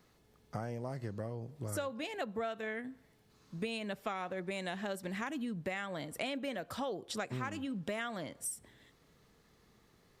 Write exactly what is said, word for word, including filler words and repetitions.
I ain't like it, bro. Like, so being a brother, being a father, being a husband, how do you balance, and being a coach, like mm. how do you balance